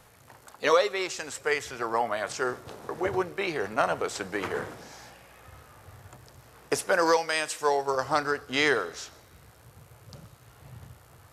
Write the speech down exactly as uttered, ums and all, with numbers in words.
You know, aviation space is a romance, or, or we wouldn't be here. None of us would be here. It's been a romance for over a hundred years.